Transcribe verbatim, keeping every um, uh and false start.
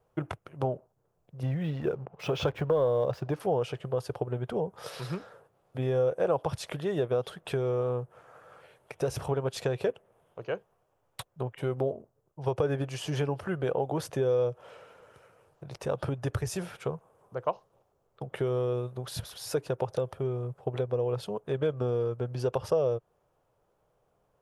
Le- Bon, il- lui, il- bon, cha- chaque humain a ses défauts, hein, chaque humain a ses problèmes et tout, hein. Mhm. Mais euh, elle en particulier, il y avait un truc euh, qui était assez problématique avec elle. Ok. Donc euh, bon, on va pas dévier du sujet non plus, mais en gros, c'était, euh, elle était un peu dépressive, tu vois. D'accord. Donc euh, donc c'est c'est ça qui a apporté un peu euh, problème à la relation. Et même, euh, même mis à part ça, euh,